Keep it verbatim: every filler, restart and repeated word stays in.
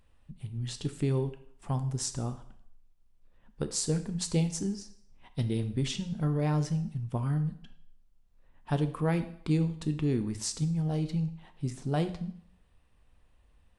and Mister Field from the start. But circumstances and ambition-arousing environment had a great deal to do with stimulating his latent